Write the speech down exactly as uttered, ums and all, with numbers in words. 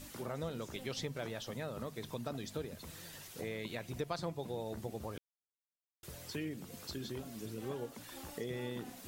currando en lo que yo siempre había soñado, ¿no? Que es contando historias. Eh, y a ti te pasa un poco, un poco por el... Sí, sí, sí, desde luego. Eh,